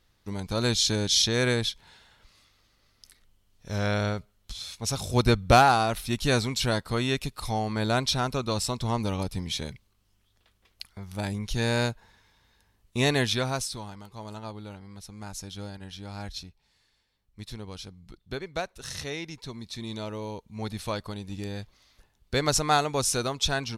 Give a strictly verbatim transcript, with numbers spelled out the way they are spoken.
اینسترومنتالش، شعرش. مثلا خود برف یکی از اون ترک هاییه که کاملا چند تا داستان تو هم داره قاطی میشه و اینکه این انرژی ها هست تو هم. من کاملا قبول دارم این مثلا مسیج ها، انرژی ها، هرچی میتونه باشه. ببین بعد خیلی تو میتونی اینا رو مودیفای کنی دیگه. ببین مثلا من الان با صدام چند جور